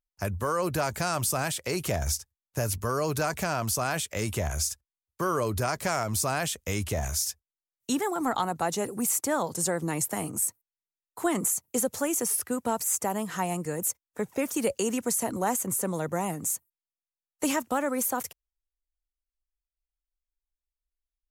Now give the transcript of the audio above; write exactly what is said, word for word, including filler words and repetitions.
at burrow.com slash ACAST. That's burrow.com slash ACAST. burrow.com slash ACAST. Even when we're on a budget, we still deserve nice things. Quince is a place to scoop up stunning high-end goods for fifty to eighty percent less than similar brands. They have buttery soft